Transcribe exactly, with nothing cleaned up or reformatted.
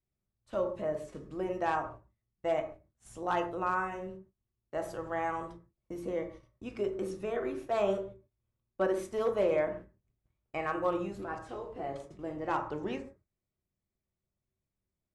topaz to blend out that slight line that's around his hair. You could, it's very faint, but it's still there. And I'm going to use my topaz to blend it out. The reason